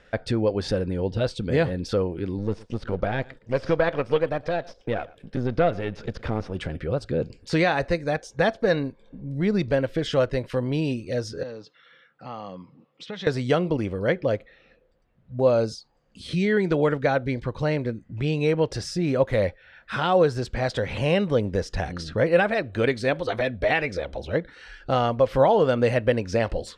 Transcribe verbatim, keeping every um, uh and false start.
back to what was said in the Old Testament. Yeah. And so it, let's let's go back. Let's go back. Let's look at that text. Yeah, because it does. It's it's constantly training people. That's good. So yeah, I think that's that's been really beneficial. I think for me as as um, especially as a young believer, right? Like, was hearing the Word of God being proclaimed and being able to see, okay, how is this pastor handling this text, mm. right? And I've had good examples. I've had bad examples, right? Uh, but for all of them, they had been examples.